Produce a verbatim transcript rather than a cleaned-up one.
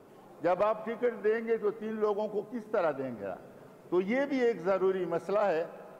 जब आप टिकट देंगे तो तीन लोगों को किस तरह देंगे, तो ये भी एक ज़रूरी मसला है।